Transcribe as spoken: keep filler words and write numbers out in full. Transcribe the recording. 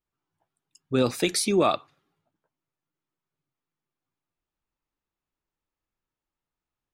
We'll fix you up.